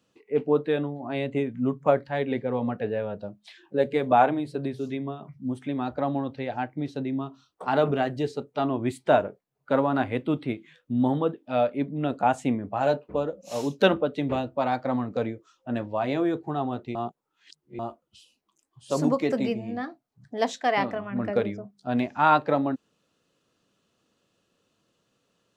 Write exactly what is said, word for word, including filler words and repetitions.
એ પોતેનું અહીંયાથી લૂંટફાટ થાય એટલે કરવા માટે જ આવ્યા હતા. એટલે કે બારમી સદી સુધીમાં મુસ્લિમ આક્રમણો થઈ, આઠમી સદીમાં આરબ રાજ્ય સત્તાનો વિસ્તાર કરવાના હેતુથી મોહમ્મદ ઇબ્ન કાસિમે ભારત પર ઉત્તર પશ્ચિમ ભારત પર આક્રમણ કર્યું અને વાયવ્ય ખૂણામાંથી સબુકેતીના લશ્કરે આક્રમણ કર્યું અને આ આક્રમણ